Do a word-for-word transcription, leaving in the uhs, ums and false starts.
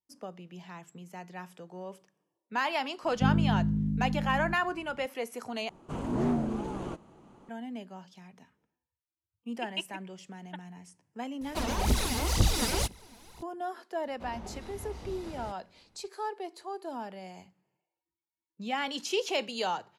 با بیبی حرف میزد رفت و گفت مریم این کجا میاد؟ مگه قرار نبود اینو بفرستی خونه؟ رانه نگاه کردم. میدانستم دشمن من است ولی نه گناه داره بچه، بذار بیاد. چی کار به تو داره؟ یعنی چی که بیاد؟